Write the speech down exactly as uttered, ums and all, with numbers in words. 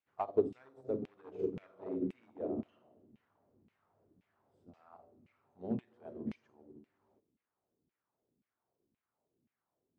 Ako sa bude šukati i ja sa molitvenošću.